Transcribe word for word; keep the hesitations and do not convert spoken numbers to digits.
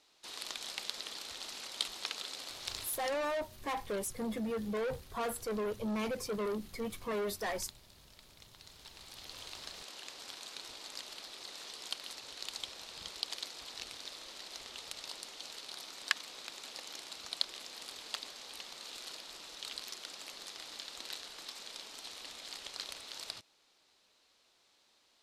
Several factors contribute both positively and negatively to each player's dice.